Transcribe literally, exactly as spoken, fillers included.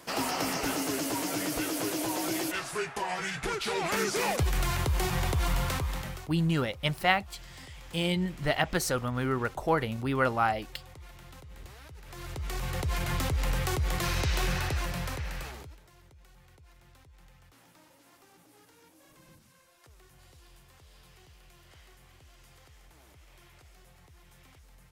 We knew it. In fact, in the episode when we were recording, we were like,